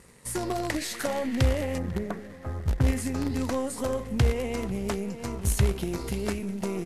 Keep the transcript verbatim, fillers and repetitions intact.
Самалышкан менде, өзүңдү козгоп менен секетимди